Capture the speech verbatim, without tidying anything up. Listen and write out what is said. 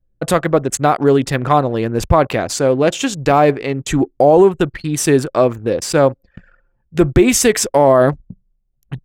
to talk about that's not really Tim Connolly in this podcast. So let's just dive into all of the pieces of this. So the basics are